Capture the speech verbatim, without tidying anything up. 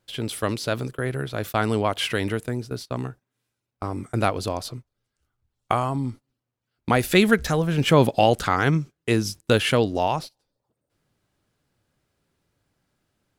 questions from seventh graders. I finally watched Stranger Things this summer, um, and that was awesome. Um, my favorite television show of all time is the show Lost.